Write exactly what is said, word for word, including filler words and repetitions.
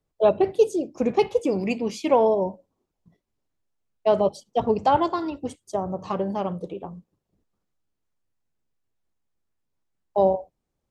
야, 패키지, 그리고 패키지 우리도 싫어. 야, 나 진짜 거기 따라다니고 싶지 않아, 다른 사람들이랑. 어.